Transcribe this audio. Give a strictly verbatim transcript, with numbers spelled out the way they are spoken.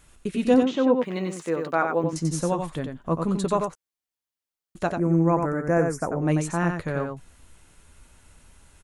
If you don't show up in Innisfield about wanting so often, I'll come to bother that young robber a ghost that will make his hair curl.